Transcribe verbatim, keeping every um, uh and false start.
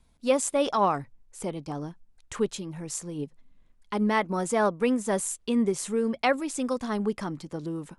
"Yes, they are," said Adela, twitching her sleeve. "And Mademoiselle brings us in this room every single time we come to the Louvre."